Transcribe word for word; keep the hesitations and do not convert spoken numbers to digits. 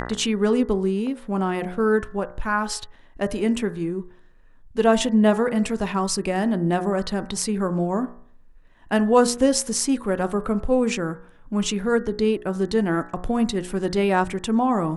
Did she really believe, when I had heard what passed at the interview, that I should never enter the house again and never attempt to see her more? And was this the secret of her composure when she heard the date of the dinner appointed for the day after tomorrow?